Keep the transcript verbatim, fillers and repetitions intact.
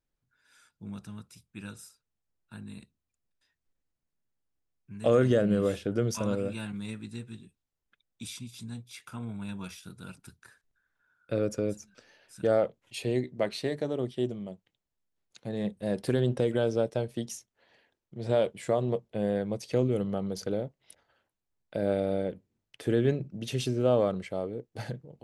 Bu matematik biraz hani ne Ağır gelmeye denir, başladı değil mi sana ağır da? gelmeye, bir de bir işin içinden çıkamamaya başladı artık. Evet, evet. Ya şey bak, şeye kadar okeydim ben. Hani e, türev integral zaten fix. Mesela şu an ma- e, matike alıyorum ben mesela. E, Türevin bir çeşidi daha varmış abi.